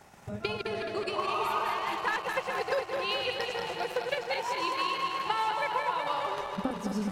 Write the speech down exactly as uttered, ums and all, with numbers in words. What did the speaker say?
Biegli tak jesteśmy dumni, jesteśmy po prostu przeszczęśliwi. Mało brakowało. Bardzo